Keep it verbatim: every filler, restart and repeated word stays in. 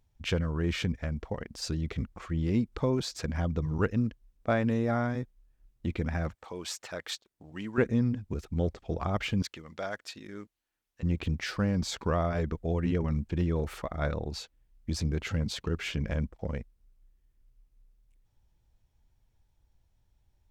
generation endpoints. So you can create posts and have them written by an A I. You can have post text rewritten with multiple options given back to you. And you can transcribe audio and video files using the transcription endpoint.